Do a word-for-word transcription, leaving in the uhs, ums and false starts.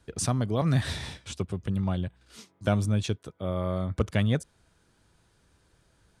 Самое главное, чтобы вы понимали, там, значит, э, под конец